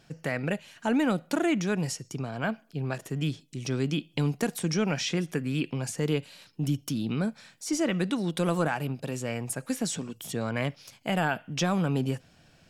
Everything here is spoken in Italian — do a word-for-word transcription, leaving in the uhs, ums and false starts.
settembre, almeno tre giorni a settimana, il martedì, il giovedì e un terzo giorno a scelta di una serie di team, si sarebbe dovuto lavorare in presenza. Questa soluzione era già una mediazione